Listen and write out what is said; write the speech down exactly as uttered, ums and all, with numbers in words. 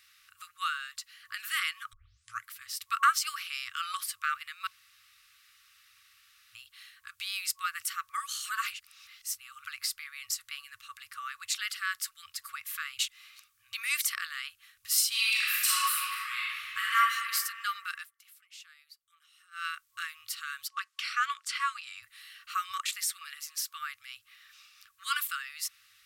the word, and then breakfast. But as you'll hear a lot about in a abused by the tab horrible experience of being in the public eye, which led her to want to quit Phage. She moved to L A, pursued a photography career, and now hosts a number of different shows on her own terms. I cannot tell you how much this woman has inspired me. One of those